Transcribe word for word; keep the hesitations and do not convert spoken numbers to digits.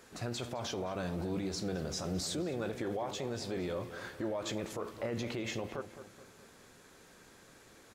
Tensor fascia lata and gluteus minimus. I'm assuming that if you're watching this video, you're watching it for educational purposes.